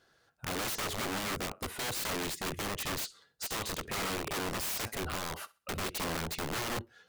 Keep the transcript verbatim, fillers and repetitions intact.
Uh, most of us will know that the first series, The Adventures, started appearing in the second half of eighteen ninety-one,